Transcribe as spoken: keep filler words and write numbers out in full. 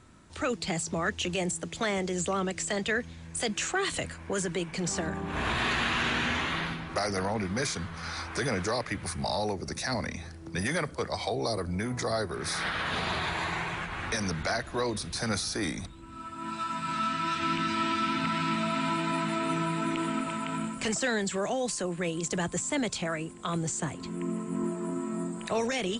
Protest march against the planned Islamic center said traffic was a big concern. By their own admission, they're going to draw people from all over the county. Now, you're going to put a whole lot of new drivers in the back roads of Tennessee. Concerns were also raised about the cemetery on the site. Already,